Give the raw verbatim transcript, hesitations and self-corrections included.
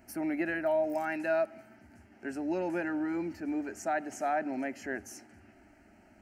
So when we get it all lined up, there's a little bit of room to move it side to side, and we'll make sure it's